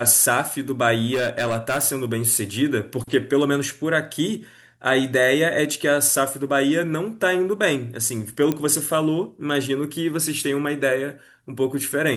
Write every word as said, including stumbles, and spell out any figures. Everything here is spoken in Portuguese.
a S A F do Bahia ela está sendo bem sucedida, porque pelo menos por aqui a ideia é de que a S A F do Bahia não está indo bem. Assim, pelo que você falou, imagino que vocês tenham uma ideia um pouco diferente.